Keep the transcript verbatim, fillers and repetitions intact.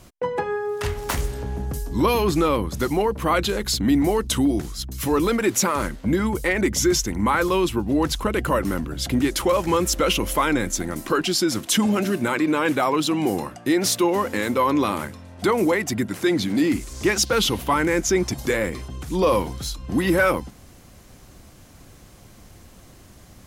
Lowe's knows that more projects mean more tools. For a limited time, new and existing MyLowe's Rewards credit card members can get twelve-month special financing on purchases of two hundred ninety-nine dollars or more, in-store and online. Don't wait to get the things you need. Get special financing today. Lowe's, we help.